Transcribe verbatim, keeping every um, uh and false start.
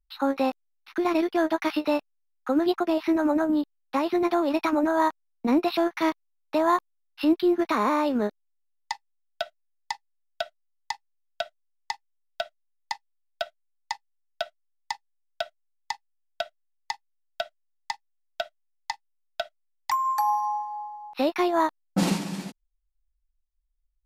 気泡で作られる強度菓子で、小麦粉ベースのものに、大豆などを入れたものは、何でしょうか？では、シンキングタイム。正解は、